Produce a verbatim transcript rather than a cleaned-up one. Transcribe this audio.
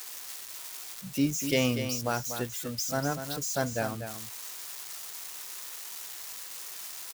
These games lasted from sunup to sundown.